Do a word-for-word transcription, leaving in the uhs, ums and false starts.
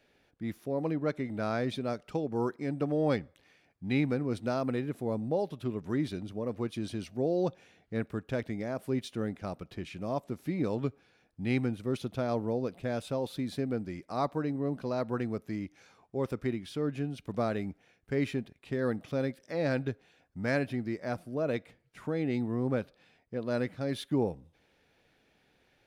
be formally recognized in October in Des Moines. Niemann was nominated for a multitude of reasons, one of which is his role in protecting athletes during competition off the field. Niemann's versatile role at Cass Health sees him in the operating room, collaborating with the orthopedic surgeons, providing patient care in clinics, and managing the athletic training room at Atlantic High School.